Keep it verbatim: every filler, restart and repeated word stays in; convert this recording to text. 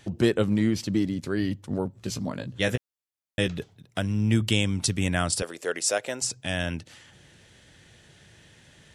bit of news to be at E three, we're disappointed. Yeah, they had a new game to be announced every thirty seconds, and